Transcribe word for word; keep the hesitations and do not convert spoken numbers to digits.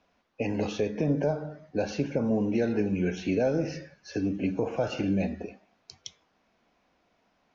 En los setenta, la cifra mundial de universidades se duplicó fácilmente.